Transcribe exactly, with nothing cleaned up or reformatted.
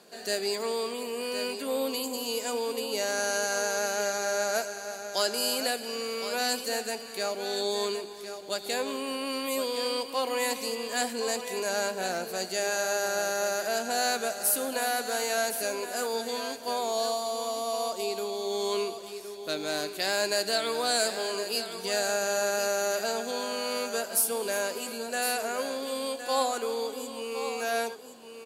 تتبعوا من دونه أولياء قليلا ما تذكرون وكم من قرية أهلكناها فجاءها بأسنا بياتا أو هم قائلون فما كان دعواهم إذ جاءهم بأسنا إلا أن قالوا إنا